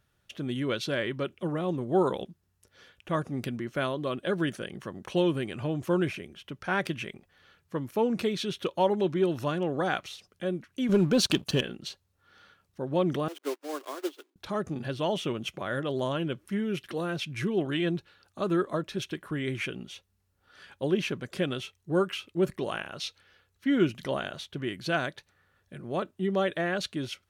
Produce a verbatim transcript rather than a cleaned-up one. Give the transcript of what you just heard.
in the U S A, but around the world. Tartan can be found on everything from clothing and home furnishings to packaging, from phone cases to automobile vinyl wraps, and even biscuit tins. For one Glasgow-born artisan, Tartan has also inspired a line of fused glass jewelry and other artistic creations. Alicia McInnes works with glass, fused glass to be exact, and what, you might ask, is